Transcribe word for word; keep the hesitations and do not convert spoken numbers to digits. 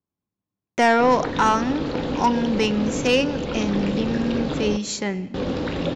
Darrell Ang, Ong Beng Seng, and Lim Fei Shen.